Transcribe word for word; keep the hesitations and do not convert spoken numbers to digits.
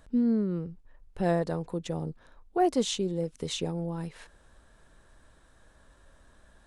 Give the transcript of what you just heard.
Hmm, purred Uncle John. Where does she live, this young wife?